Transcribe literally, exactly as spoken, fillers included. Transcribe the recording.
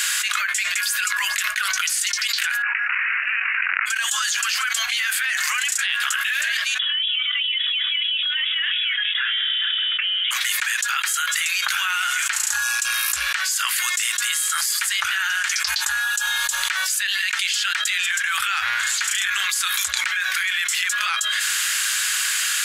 Celle qui chantait le rap, les noms sans doute nous mettre les mieux pas.